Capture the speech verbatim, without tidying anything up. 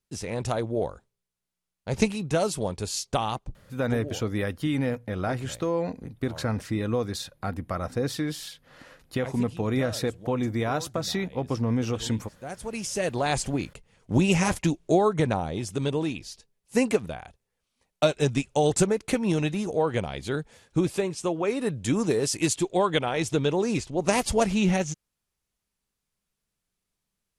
is anti-war. I think he does want to stop. Ήταν επεισοδιακή, είναι ελάχιστο. Υπήρξαν θυελλώδεις αντιπαραθέσεις και έχουμε πορεία σε πολυδιάσπαση, όπως νομίζω συμφωνώ. That's what he said last week. We have to organize the Middle East. Think of that. Uh, the ultimate community organizer who thinks the way to do this is to organize the Middle East. Well, that's what he has